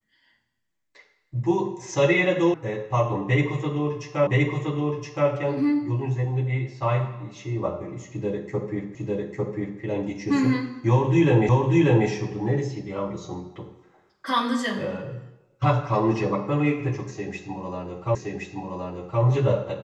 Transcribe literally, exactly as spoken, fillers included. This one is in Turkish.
Bu Sarıyer'e doğru, e, pardon Beykoz'a doğru çıkar, Beykoz'a doğru çıkarken hı hı. yolun üzerinde bir sahil şeyi var, böyle Üsküdar'ı köprü, Üsküdar'ı köprü falan geçiyorsun. Hı hı. Yoğurduyla, yoğurduyla meşhurdu. Neresiydi ya, orası unuttum. Kanlıca mı? Ee, ha Kanlıca, bak ben orayı da çok sevmiştim oralarda. Kan sevmiştim oralarda. Kanlıca da